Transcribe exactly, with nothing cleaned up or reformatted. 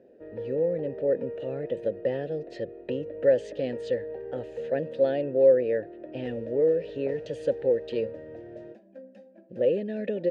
You're an important part of the battle to beat breast cancer, a frontline warrior, and we're here to support you. Leonardo